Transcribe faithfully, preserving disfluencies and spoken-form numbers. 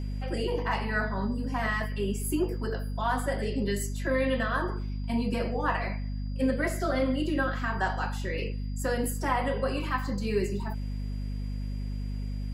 At your home, you have a sink with a faucet that you can just turn a knob and you get water. In the Bristol Inn, we do not have that luxury. So instead, what you'd have to do is you'd have